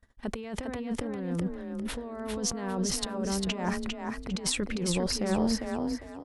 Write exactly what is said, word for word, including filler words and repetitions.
At the other, At the end, other of the end of the room, Flora was now bestowed on Jack, Jack, the disreputable sailor.